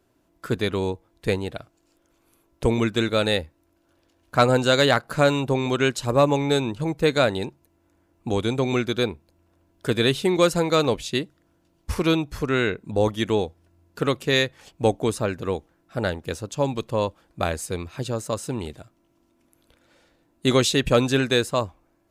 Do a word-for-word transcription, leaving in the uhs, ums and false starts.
그대로 되니라. 동물들 간에 강한 자가 약한 동물을 잡아먹는 형태가 아닌 모든 동물들은 그들의 힘과 상관없이 푸른 풀을 먹이로 그렇게 먹고 살도록 하나님께서 처음부터 말씀하셨었습니다. 이것이 변질돼서